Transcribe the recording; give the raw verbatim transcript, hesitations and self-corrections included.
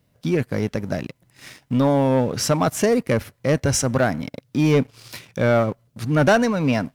кирка и так далее. Но сама церковь – это собрание. И э, на данный момент